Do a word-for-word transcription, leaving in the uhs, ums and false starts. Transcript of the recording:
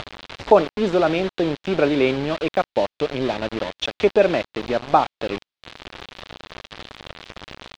con isolamento in fibra di legno e cappotto in lana di roccia, che permette di abbattere